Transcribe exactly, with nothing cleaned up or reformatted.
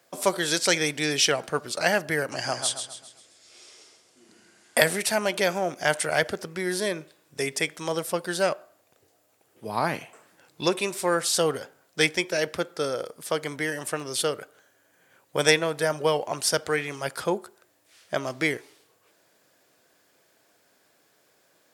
Fuckers, it's like they do this shit on purpose. I have beer at my house. Every time I get home, after I put the beers in, they take the motherfuckers out. Why? Looking for soda. They think that I put the fucking beer in front of the soda. When they know damn well I'm separating my Coke and my beer.